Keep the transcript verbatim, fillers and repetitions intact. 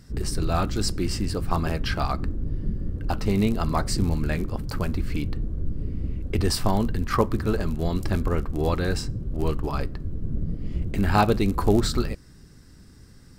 is the largest species of hammerhead shark, attaining a maximum length of twenty feet. It is found in tropical and warm temperate waters worldwide, inhabiting coastal